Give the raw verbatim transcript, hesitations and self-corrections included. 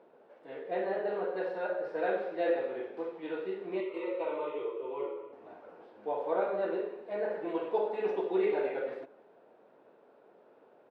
Ένα ένταλμα τεσσεράμισι χιλιάδες τουριστικούς πληρωθεί μια κυρία Καραμαριό, το Βόλο, που αφορά μια, ένα δημοτικό κτίριο στο Κουρί, θα δει κάποια στιγμή.